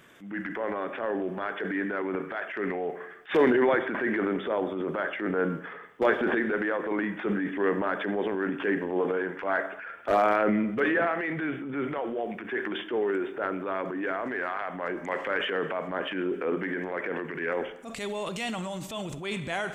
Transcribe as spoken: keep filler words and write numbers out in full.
we'd be putting on a terrible match and being there with a veteran or someone who likes to think of themselves as a veteran and likes to think they'll be able to lead somebody through a match and wasn't really capable of it, in fact. Um, but yeah, I mean, there's there's not one particular story that stands out. But yeah, I mean, I had my, my fair share of bad matches at the beginning, like everybody else. Okay, well, again, I'm on the phone with Wade Barrett,